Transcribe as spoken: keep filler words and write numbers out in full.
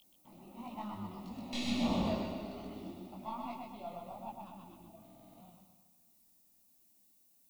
ให้ได้แล้วก็ให้ทีเดียวแล้วก็